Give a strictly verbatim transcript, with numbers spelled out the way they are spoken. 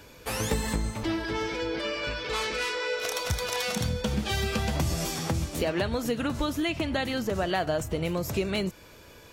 Si hablamos de grupos legendarios de baladas, tenemos que mencionar